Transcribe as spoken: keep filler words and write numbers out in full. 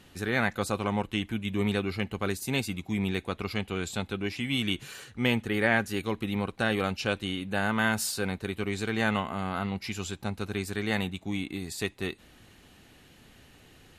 Israeliana ha causato la morte di più di duemiladuecento palestinesi, di cui millequattrocentosessantadue civili, mentre i razzi e i colpi di mortaio lanciati da Hamas nel territorio israeliano eh, hanno ucciso settantatré israeliani, di cui eh, sette